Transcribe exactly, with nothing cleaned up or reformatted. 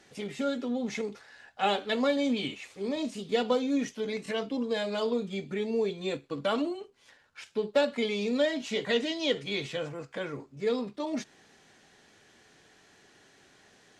И все это, в общем, нормальная вещь. Понимаете, я боюсь, что литературной аналогии прямой нет потому, что так или иначе... Хотя нет, я сейчас расскажу. Дело в том, что